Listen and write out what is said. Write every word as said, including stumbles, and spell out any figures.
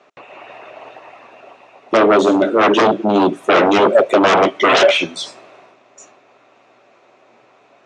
There was an urgent need for new economic directions.